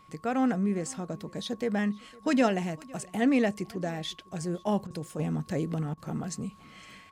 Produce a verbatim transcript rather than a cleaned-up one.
karon a művész hallgatók esetében hogyan lehet az elméleti tudást az ő alkotó folyamataiban alkalmazni.